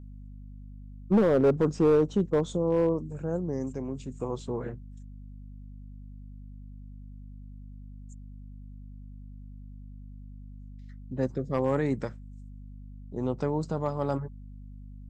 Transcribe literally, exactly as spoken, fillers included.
No, de por sí es chistoso, realmente muy chistoso, eh. De tu favorita. Y no te gusta bajo la